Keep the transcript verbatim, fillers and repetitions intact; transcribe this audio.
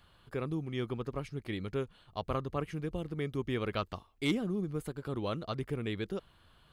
කරඬු මුනියෝග මත ප්‍රශ්න කිරීමට අපරාධ පරීක්ෂණ දෙපාර්තමේන්තුව පියවර ගත්තා. ඒ අනුව මෙම සැකකරුවන් අධිකරණයේ වෙත